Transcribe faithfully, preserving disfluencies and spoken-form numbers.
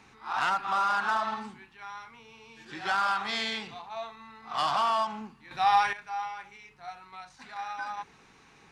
आत्मानं सृजामि अहं यदा यदा हि धर्मस्य